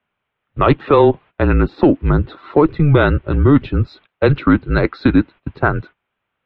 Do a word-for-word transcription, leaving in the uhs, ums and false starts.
Night fell, and an assortment of fighting men and merchants entered and exited the tent.